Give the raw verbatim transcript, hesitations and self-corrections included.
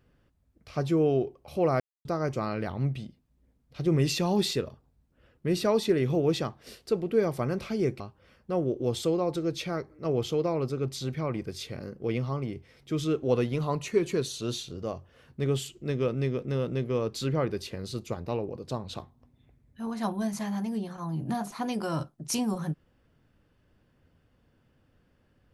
他就后来大概转了两笔，他就没消息了。没消息了以后，我想这不对啊，反正他也啊，那我我收到这个 check， 那我收到了这个支票里的钱，我银行里就是我的银行确确实实的那个那个那个那个那个支票里的钱是转到了我的账上。哎，我想问一下，他那个银行里，那他那个金额很